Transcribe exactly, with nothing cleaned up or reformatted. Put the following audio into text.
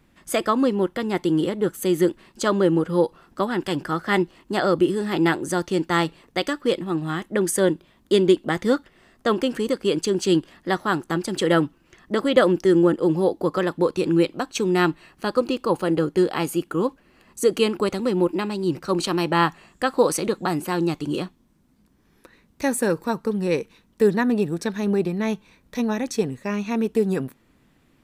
Sẽ có mười một căn nhà tình nghĩa được xây dựng cho mười một hộ có hoàn cảnh khó khăn, nhà ở bị hư hại nặng do thiên tai tại các huyện Hoàng Hóa, Đông Sơn, Yên Định, Bá Thước. Tổng kinh phí thực hiện chương trình là khoảng tám trăm triệu đồng, được huy động từ nguồn ủng hộ của câu lạc bộ thiện nguyện Bắc Trung Nam và công ty cổ phần đầu tư i giê Group. Dự kiến cuối tháng mười một năm hai nghìn không trăm hai mươi ba, các hộ sẽ được bàn giao nhà tình nghĩa. Theo Sở Khoa học Công nghệ, từ năm hai nghìn không trăm hai mươi đến nay, Thanh Hóa đã triển khai hai mươi tư nhiệm